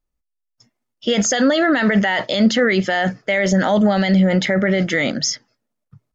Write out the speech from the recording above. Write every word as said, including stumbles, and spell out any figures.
He had suddenly remembered that, in Tarifa, there is an old woman who interpreted dreams.